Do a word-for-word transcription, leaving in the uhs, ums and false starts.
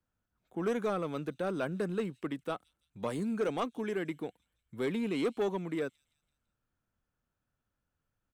குளிர்காலம் வந்துட்டா லண்டன்ல இப்படித்தான், பயங்கரமா குளிர் அடிக்கும், வெளியிலயே போக முடியாது.